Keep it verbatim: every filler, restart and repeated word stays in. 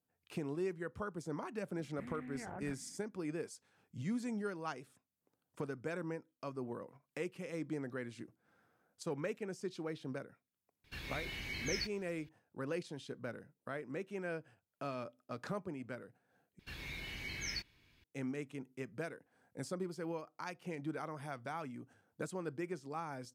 can live your purpose. And my definition of purpose yeah. is simply this: using your life for the betterment of the world, A K A being the greatest you. So making a situation better, right? Making a relationship better, right? Making a, a, a company better and making it better. And some people say, well, I can't do that. I don't have value. That's one of the biggest lies